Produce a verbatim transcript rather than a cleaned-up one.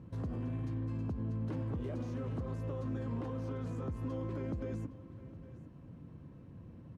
Якщо просто не можеш заснути десь.